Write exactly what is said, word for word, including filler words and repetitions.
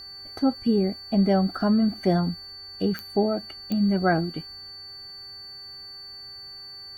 To appear in the upcoming film A Fork in the Road.